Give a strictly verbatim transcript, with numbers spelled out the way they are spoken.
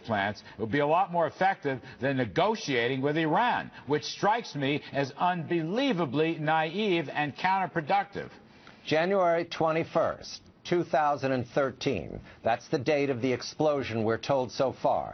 plants would be a lot more effective than negotiating with Iran, which strikes me as unbelievably naive and counterproductive. January twenty-first, two thousand thirteen. That's the date of the explosion we're told so far.